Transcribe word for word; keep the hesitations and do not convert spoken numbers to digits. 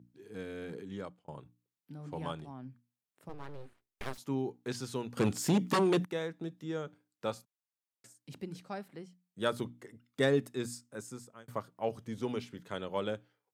äh, Elia Porn. No For Money. Porn. For Money. Hast du, ist es so ein Prinzipding mit Geld mit dir, dass ich bin nicht käuflich? Ja, so G- Geld ist, es ist einfach, auch die Summe spielt keine Rolle